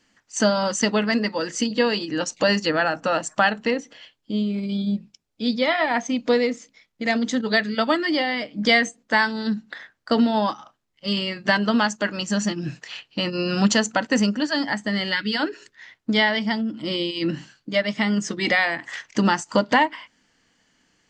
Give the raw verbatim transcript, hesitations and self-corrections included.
So, se vuelven de bolsillo y los puedes llevar a todas partes y, y ya así puedes ir a muchos lugares. Lo bueno ya, ya están como eh, dando más permisos en, en muchas partes, incluso en- hasta en el avión ya dejan, eh, ya dejan subir a tu mascota